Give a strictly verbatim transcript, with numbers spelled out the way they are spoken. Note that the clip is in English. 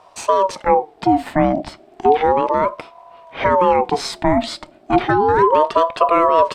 seeds are different in how they look, how they are dispersed, and how long they take to grow into.